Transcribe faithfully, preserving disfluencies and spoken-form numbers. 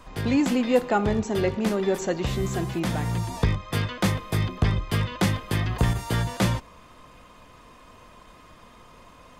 Please leave your comments and let me know your suggestions and feedback.